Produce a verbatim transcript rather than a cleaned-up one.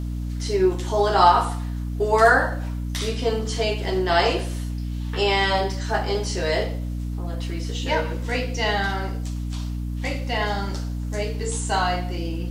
to pull it off, or you can take a knife and cut into it. I'll let Teresa show yep, you. Right down, right down, right beside the